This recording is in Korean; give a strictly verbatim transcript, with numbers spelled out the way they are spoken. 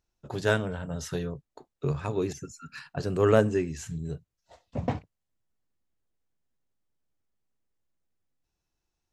구장을 하나 소유하고 있어서 아주 놀란 적이 있습니다.